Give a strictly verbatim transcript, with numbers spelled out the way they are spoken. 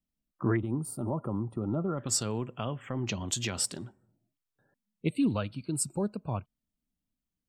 Greetings and welcome to another episode of From John to Justin. If you like, you can support the podcast